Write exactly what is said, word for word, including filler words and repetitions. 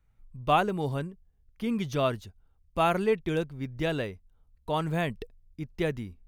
Balmohan, king George, Parle Tilak विद्यालय, convent इत्यादी.